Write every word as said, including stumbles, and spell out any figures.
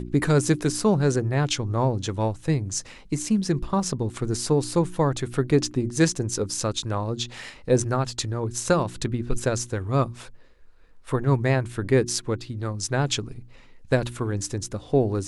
Because if the soul has a natural knowledge of all things, it seems impossible for the soul so far to forget the existence of such knowledge as not to know itself to be possessed thereof. For no man forgets what he knows naturally, that, for instance, the whole is